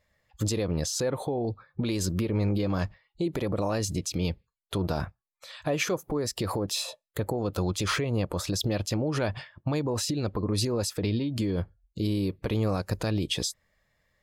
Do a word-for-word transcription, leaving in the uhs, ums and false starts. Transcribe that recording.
в деревне Сэр-Хоул, близ Бирмингема, и перебралась с детьми туда. А еще в поиске хоть какого-то утешения после смерти мужа Мейбл сильно погрузилась в религию и приняла католичество.